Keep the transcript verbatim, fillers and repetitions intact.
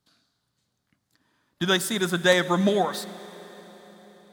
Do they see it as a day of remorse?